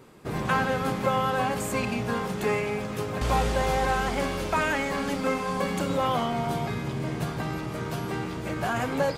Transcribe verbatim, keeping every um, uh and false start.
I never thought I'd see the day. I thought that I had finally moved along, and I had let